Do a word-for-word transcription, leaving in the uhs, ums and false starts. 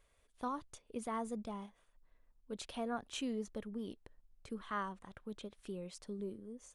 Thought is as a death, which cannot choose but weep to have that which it fears to lose.